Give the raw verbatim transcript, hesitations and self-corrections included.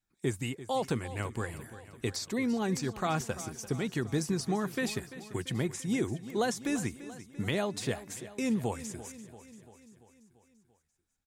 is the ultimate no-brainer. It streamlines your processes to make your business more efficient, which makes you less busy. Mail checks, invoices,